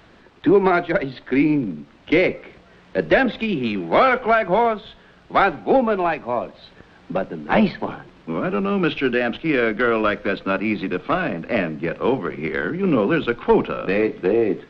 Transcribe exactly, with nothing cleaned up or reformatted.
Too much ice cream, cake. Adamski, he work like horse, want woman like horse, but the nice one. Well, I don't know, Mister Adamski. A girl like that's not easy to find and get over here. You know, there's a quota. Wait, wait.